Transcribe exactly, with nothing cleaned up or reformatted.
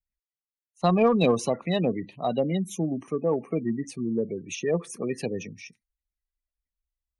სამეურნეო საქმიანობით ადამიანს სულ უფრო და უფრო დიდი ცვლილებები შეაქვს წყლის რეჟიმში.